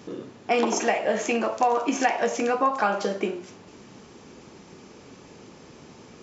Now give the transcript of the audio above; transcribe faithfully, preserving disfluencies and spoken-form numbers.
and it's like a Singapore it's like a Singapore culture thing